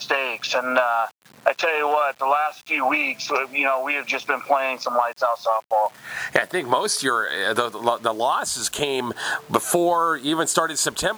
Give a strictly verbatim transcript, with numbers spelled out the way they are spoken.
mistakes. And uh, I tell you what, the last few weeks, you know, we have just been playing some lights out softball. Yeah, I think most of your the, the losses came before even started September.